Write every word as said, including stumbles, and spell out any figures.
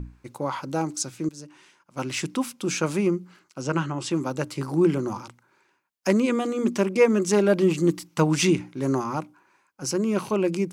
כוח אדם, כספים וזה, אבל לשיתוף תושבים, אז אנחנו עושים ועדת היגוי לנוער. אני, אם אני מתרגם את זה לתווג'יה לנוער, אז אני יכול להגיד